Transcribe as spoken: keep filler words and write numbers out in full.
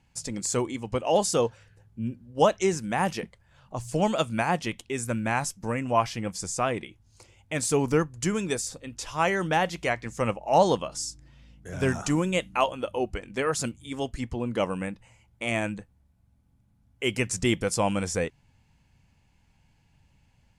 and so evil, but also, what is magic? A form of magic is the mass brainwashing of society. And so they're doing this entire magic act in front of all of us. Yeah. They're doing it out in the open. There are some evil people in government, and it gets deep. That's all I'm going to say.